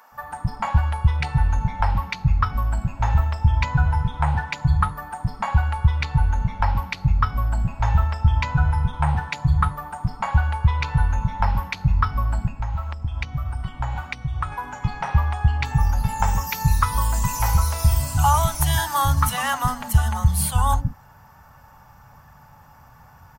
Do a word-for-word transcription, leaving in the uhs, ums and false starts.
Oh, damn, oh, damn, oh, damn, I'm so